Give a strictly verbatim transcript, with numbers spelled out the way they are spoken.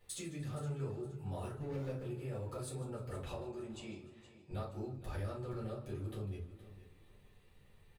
దృష్టి విధానంలో మార్పు వల్ల కలిగే అవకాశం ఉన్న ప్రభావం గురించి నాకు భయాందోళన పెరుగుతుంది.